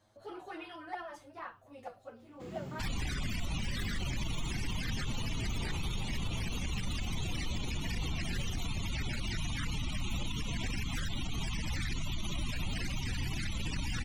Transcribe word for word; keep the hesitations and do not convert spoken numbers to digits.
คุณคุยไม่รู้เรื่องอะฉันอยากคุยกับคนที่รู้เรื่องมาก